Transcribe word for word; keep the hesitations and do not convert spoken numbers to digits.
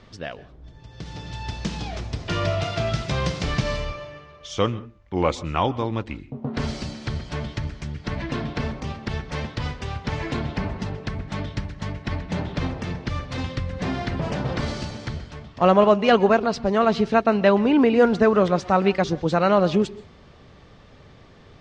deu. Són les nou del matí. Hola, molt bon dia. El govern espanyol ha xifrat en deu mil milions d'euros l'estalvi que suposaran els ajusts